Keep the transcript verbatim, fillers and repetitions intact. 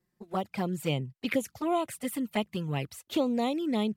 what comes in, because Clorox disinfecting wipes kill ninety-nine